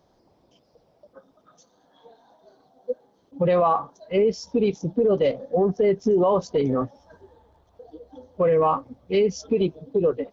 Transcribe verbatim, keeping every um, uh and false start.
これは エースクリップ Pro で音声通話をしています。これは エースクリップ Pro で